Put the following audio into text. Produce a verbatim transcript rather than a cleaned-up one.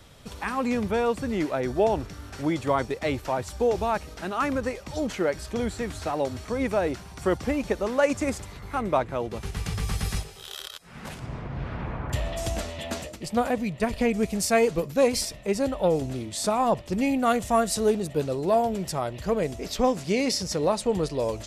Audi unveils the new A one. We drive the A five Sportback, and I'm at the ultra-exclusive Salon Privé for a peek at the latest handbag holder. It's not every decade we can say it, but this is an all-new Saab. The new nine five saloon has been a long time coming. It's twelve years since the last one was launched,